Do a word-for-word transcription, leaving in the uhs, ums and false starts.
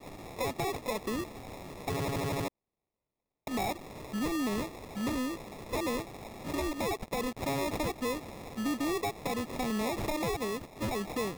Autocopy નિમ્ને ની અને સંગત પરીક્ષણો સાથે વિવિધ પરીક્ષણનો સમાવેશ થાય છે.